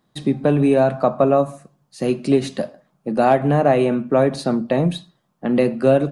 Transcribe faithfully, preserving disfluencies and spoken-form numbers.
people we are couple of cyclists, a gardener I employed sometimes, and a girl